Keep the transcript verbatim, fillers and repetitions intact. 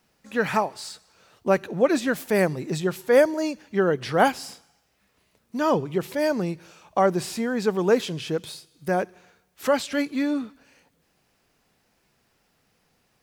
your house? Like, what is your family? Is your family your address? No, your family are the series of relationships that frustrate you